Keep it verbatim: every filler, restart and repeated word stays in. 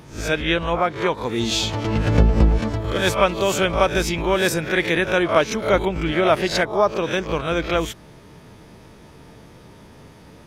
Salió Novak Djokovic. Un espantoso empate sin goles entre Querétaro y Pachuca concluyó la fecha cuatro del torneo de clausura.